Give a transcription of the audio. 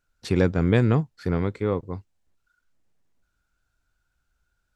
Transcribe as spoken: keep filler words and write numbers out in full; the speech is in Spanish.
Chile también, ¿no? Si no me equivoco.